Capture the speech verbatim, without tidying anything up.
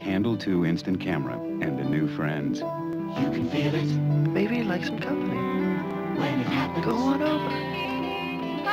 Handle two instant camera and the new friends. You can feel it. Maybe you'd like some company. When it happens. Go on over.